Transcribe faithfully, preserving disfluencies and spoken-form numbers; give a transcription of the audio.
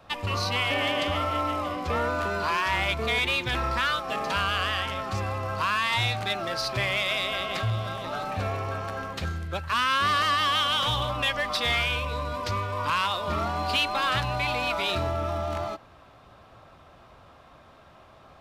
I can't even count the times I've been misled, but I'll never change. I'll keep on believing.